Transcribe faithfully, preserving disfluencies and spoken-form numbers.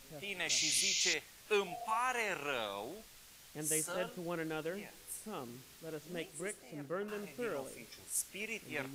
tine și zice, îmi pare rău. And they said to one another, come, let us make bricks and burn them thoroughly. Spirit